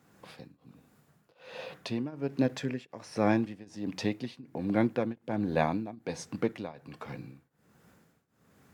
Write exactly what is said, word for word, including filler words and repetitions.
finden. Thema wird natürlich auch sein, wie wir sie im täglichen Umgang damit beim Lernen am besten begleiten können.